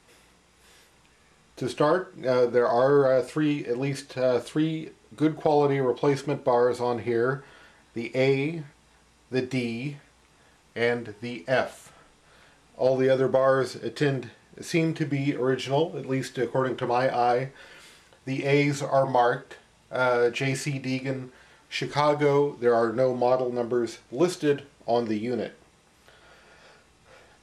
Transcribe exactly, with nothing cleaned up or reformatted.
To start, uh, there are uh, three, at least uh, three good quality replacement bars on here. The A, the D, and the F. All the other bars tend, seem to be original, at least according to my eye. The A's are marked uh, J C Deegan, Chicago. There are no model numbers listed on the unit.